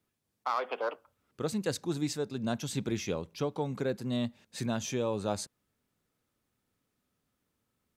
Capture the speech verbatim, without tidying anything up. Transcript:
Ahoj, Peter. Prosím ťa, skús vysvetliť, na čo si prišiel. Čo konkrétne si našiel zas?